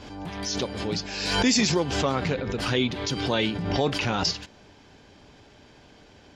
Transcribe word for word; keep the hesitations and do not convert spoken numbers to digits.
Stop the voice. This is Rob Farker of the Paid to Play podcast.